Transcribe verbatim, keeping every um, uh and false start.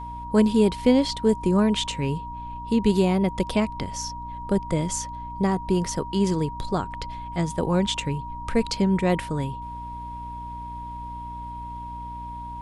When he had finished with the orange tree, he began at the cactus, but this, not being so easily plucked as the orange tree, pricked him dreadfully.